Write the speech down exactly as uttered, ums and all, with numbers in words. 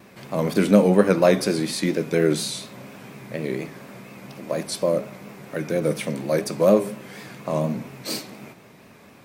Um, if there's no overhead lights, as you see that there's a light spot right there, that's from the lights above. Um,